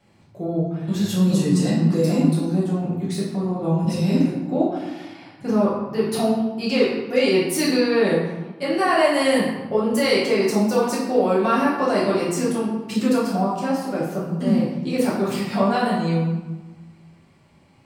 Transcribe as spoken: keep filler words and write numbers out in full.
우수종이죠 이제. 네. 우세종 육십 퍼센트 넘게 네. 됐고 그래서 정, 이게 왜 예측을 옛날에는 언제 이렇게 정점을 찍고 얼마 할 거다 이걸 예측을 좀 비교적 정확히 할 수가 있었는데 음. 이게 자꾸 이렇게 변하는 이유